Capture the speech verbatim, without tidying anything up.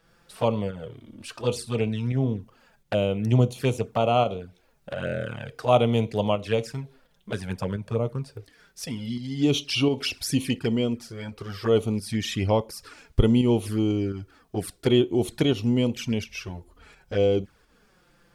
de forma esclarecedora nenhum, uh, nenhuma defesa parar uh, claramente Lamar Jackson, mas eventualmente poderá acontecer. Sim, e este jogo especificamente entre os Ravens e os Seahawks, para mim houve, houve, tre- houve três momentos neste jogo. Uh,